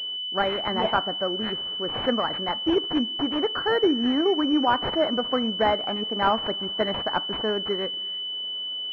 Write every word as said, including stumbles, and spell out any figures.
right? And yeah. I thought that the leaf was symbolizing that. Did, did, did it occur to you when you watched it and before you read anything else, like you finished the episode, did it